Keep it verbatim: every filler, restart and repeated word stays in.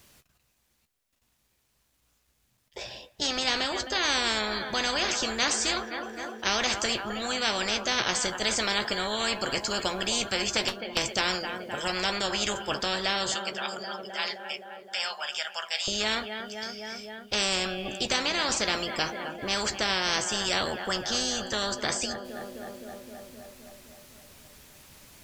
Y mira, me gusta, bueno, voy al gimnasio, ahora estoy muy vagoneta, hace tres semanas que no voy porque estuve con gripe, viste que están rondando virus por todos lados, yo que trabajo en un hospital eh, veo cualquier porquería. Eh, y también hago cerámica, me gusta así, hago cuenquitos, tacitas.